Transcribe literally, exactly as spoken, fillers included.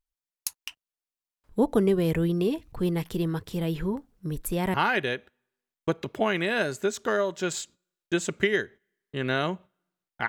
Gũkũ nĩ werũ-inĩ, kwĩna kĩrĩma kĩraihu, mĩtĩ ya... Hide it, but the point is, this girl just disappeared, you know?